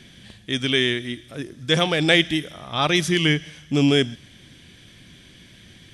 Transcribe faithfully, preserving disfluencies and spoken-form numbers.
ഇതിൽ ഇദ്ദേഹം N I T R I സിയിൽ നിന്ന്